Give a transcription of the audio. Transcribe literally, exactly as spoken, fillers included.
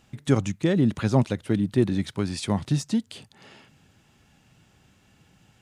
lecteur duquel il présente l'actualité des expositions artistiques,